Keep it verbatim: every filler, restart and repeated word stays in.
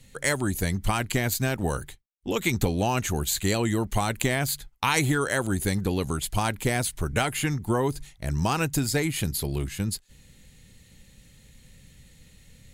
Everything Podcast Network. Looking to launch or scale your podcast? I Hear Everything delivers podcast production, growth, and monetization solutions